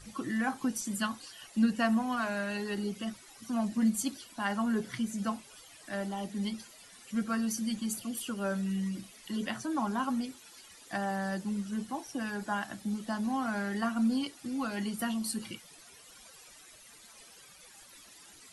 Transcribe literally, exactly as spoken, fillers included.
leur quotidien, notamment euh, les personnes en politique, par exemple le président euh, de la République. Je me pose aussi des questions sur euh, les personnes dans l'armée. Euh, donc je pense euh, par, notamment euh, l'armée ou euh, les agents secrets.